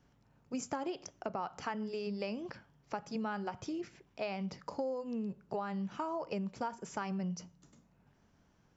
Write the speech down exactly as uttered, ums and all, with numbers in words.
We studied about Tan Lee Leng, Fatimah Lateef, and Koh Nguang How in class assignment.